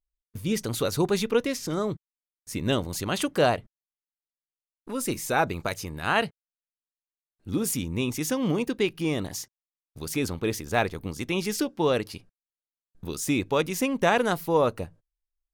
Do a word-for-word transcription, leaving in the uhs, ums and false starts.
Vistam suas roupas de proteção, senão vão se machucar. Vocês sabem patinar? Lucy e Nancy são muito pequenas. Vocês vão precisar de alguns itens de suporte. Você pode sentar na foca.